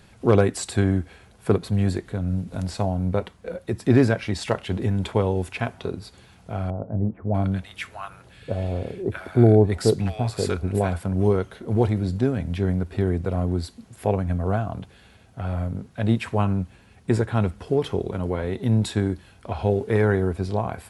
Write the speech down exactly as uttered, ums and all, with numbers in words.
relates to Philip's music and, and so on, but it, it is actually structured in twelve chapters, uh, and each one, and each one uh, explores uh, certain facets of his life and work, what he was doing during the period that I was following him around. Um, and each one is a kind of portal, in a way, into a whole area of his life.